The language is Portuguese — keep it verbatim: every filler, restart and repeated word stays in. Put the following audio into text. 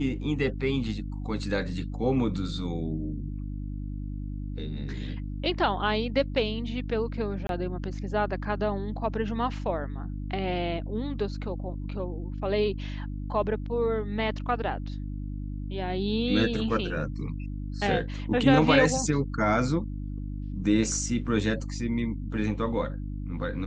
independe de quantidade de cômodos ou... É... Então, aí depende, pelo que eu já dei uma pesquisada, cada um cobra de uma forma. É, um dos que eu, que eu falei cobra por metro quadrado. E aí, metro enfim, quadrado, certo. É, o que não parece alguns... ser o caso desse projeto que você me apresentou agora. Não,